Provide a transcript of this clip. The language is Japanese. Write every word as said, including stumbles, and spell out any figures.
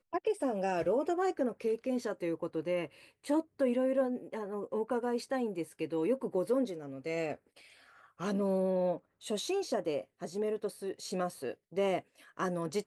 たけさんがロードバイクの経験者ということで、ちょっといろいろあのお伺いしたいんですけど、よくご存知なので、あのー初心者で始めるとすします。で、あの、自